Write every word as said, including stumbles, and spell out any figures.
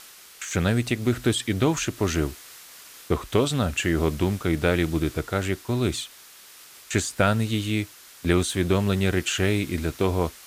що навіть якби хтось і довше пожив, то хто зна, чи його думка й далі буде така ж, як колись, чи стане її для усвідомлення речей і для того,